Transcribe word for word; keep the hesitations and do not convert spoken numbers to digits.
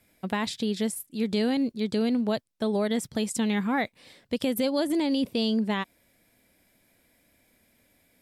Vashti, just you're doing you're doing what the Lord has placed on your heart, because it wasn't anything that